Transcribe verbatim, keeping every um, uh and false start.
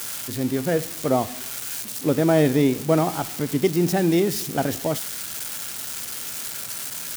de Sentido Fest, però el tema és dir, bueno, a petits incendis la resposta